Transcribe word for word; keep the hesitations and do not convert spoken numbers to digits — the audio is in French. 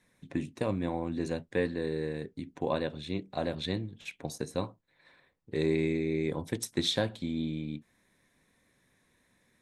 peu du terme, mais on les appelle euh, hypoallergènes, allergènes, je pense que c'est ça. Et en fait, c'est des chats qui